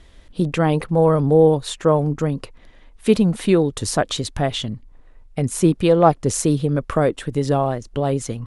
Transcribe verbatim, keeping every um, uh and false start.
He drank more and more strong drink, fitting fuel to such his passion, and Sepia liked to see him approach with his eyes blazing.